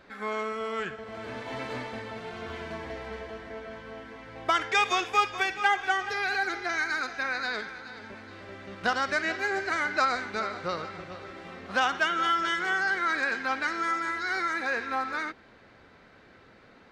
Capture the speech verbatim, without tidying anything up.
vơi. Bạn cứ vun vút Việt Nam đang